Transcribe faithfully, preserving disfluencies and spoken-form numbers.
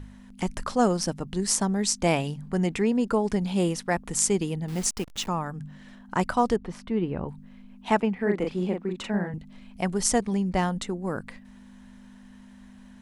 At the close of a blue summer's day, when the dreamy golden haze wrapped the city in a mystic charm, I called at the studio, having heard that he had returned and was settling down to work.